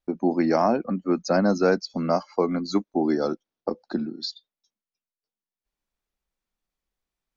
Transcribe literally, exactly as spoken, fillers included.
boreal und wird seinerseits vom nachfolgenden subboreal abgelöst.